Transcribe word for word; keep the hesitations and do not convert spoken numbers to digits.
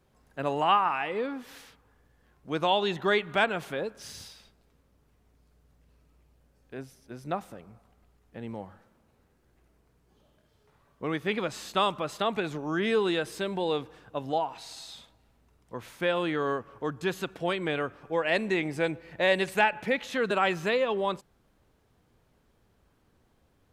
and alive with all these great benefits is, is nothing anymore. When we think of a stump, a stump is really a symbol of, of loss or failure or, or disappointment or, or endings. And, and it's that picture that Isaiah wants